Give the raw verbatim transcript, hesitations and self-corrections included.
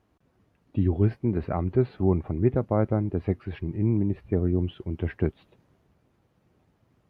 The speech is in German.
Die Juristen des Amtes wurden von Mitarbeitern des sächsischen Innenministeriums unterstützt.